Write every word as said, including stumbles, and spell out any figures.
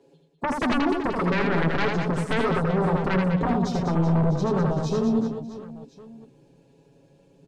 Questo momento che narra la tragica storia d'amore tra un principe e una regina dei cieli